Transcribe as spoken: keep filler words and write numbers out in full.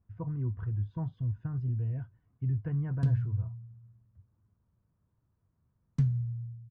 formé auprès de Samson Fainzilber et de Tania Balachova.